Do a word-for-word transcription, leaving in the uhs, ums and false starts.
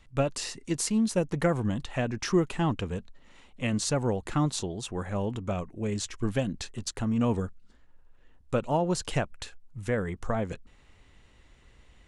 But it seems that the government had a true account of it, and several councils were held about ways to prevent its coming over. But all was kept very private.